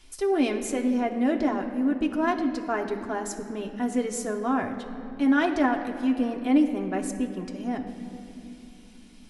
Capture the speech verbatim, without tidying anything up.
Mister Williams said he had no doubt you would be glad to divide your class with me, as it is so large, and I doubt if you gain anything by speaking to him.